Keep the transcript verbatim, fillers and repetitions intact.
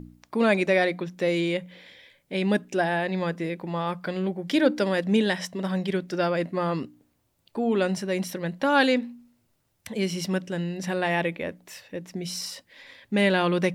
kunagi tegelikult ei, ei mõtle niimoodi, kui ma hakkan lugu kirjutama, et millest ma tahan kirjutada, vaid ma kuulan seda instrumentaali ja siis mõtlen selle järgi, et, et mis meeleolu tekib